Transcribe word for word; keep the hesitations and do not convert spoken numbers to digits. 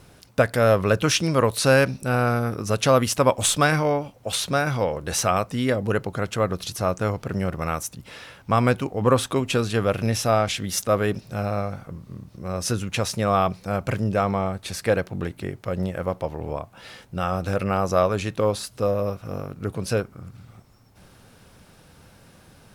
Tak v letošním roce začala výstava osmého desátého a bude pokračovat do třicátého prvního dvanáctého Máme tu obrovskou čest, že vernisáž výstavy se zúčastnila první dáma České republiky, paní Eva Pavlová. Nádherná záležitost, dokonce